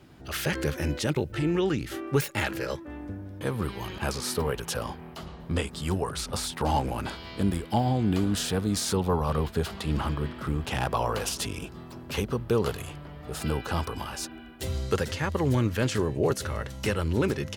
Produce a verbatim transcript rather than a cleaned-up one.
Effective and gentle pain relief with Advil. Everyone has a story to tell. Make yours a strong one in the all-new Chevy Silverado fifteen hundred Crew Cab R S T. Capability with no compromise. With a Capital One Venture Rewards card, get unlimited